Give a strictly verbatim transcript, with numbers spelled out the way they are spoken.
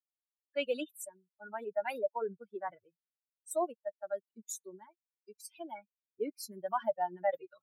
Kõige lihtsam on valida välja kolm põhivärvi. Soovitatavalt üks tume, üks hele ja üks nende vahepealne värvitoon.